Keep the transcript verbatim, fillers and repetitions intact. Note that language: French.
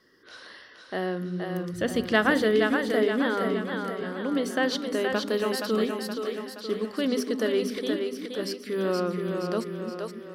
Euh, euh, ça c'est Clara, j'avais vu, j'avais mis un, un, un long message que tu avais partagé en story. J'ai beaucoup aimé ce que tu avais écrit parce que euh, dans,